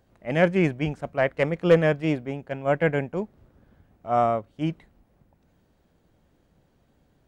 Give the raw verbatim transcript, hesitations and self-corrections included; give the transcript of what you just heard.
energy is being supplied, chemical energy is being converted into uh, heat.